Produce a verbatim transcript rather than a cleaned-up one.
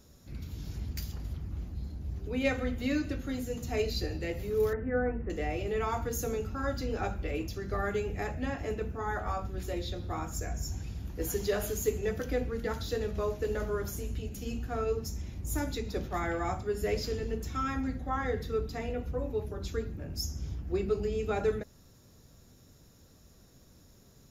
We have reviewed the presentation that you are hearing today, and it offers some encouraging updates regarding Aetna and the prior authorization process. It suggests a significant reduction in both the number of C P T codes subject to prior authorization and the time required to obtain approval for treatments. We believe other